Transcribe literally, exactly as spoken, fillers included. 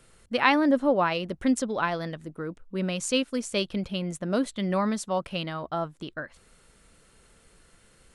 The island of Hawaii, the principal island of the group, we may safely say contains the most enormous volcano of the Earth.